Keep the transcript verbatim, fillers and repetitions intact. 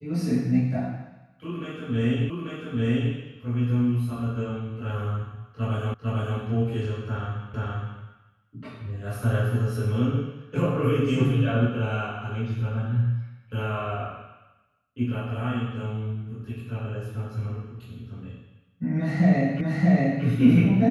E você, como é que tá? Tudo bem também, tudo bem também. Aproveitando o sabadão para trabalhar, trabalhar um pouco e adiantar tá, é, as tarefas da semana. Eu aproveitei o Sim. feriado para, além de trabalhar, para ir para a praia, então vou ter que trabalhar esse final de semana um pouquinho também. É, tem que